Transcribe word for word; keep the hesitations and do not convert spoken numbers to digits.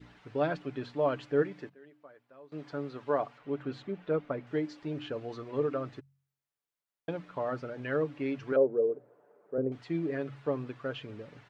The blast would dislodge thirty to thirty-five thousand tons of rock, which was scooped up by great steam shovels and loaded onto a line of cars on a narrow gauge railroad running to and from the crushing mill.